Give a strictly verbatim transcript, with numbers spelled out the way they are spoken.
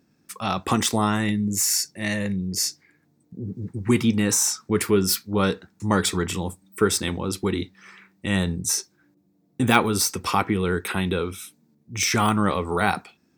uh, punchlines and wittiness, which was what Mark's original first name was, Witty. And that was the popular kind of genre of rap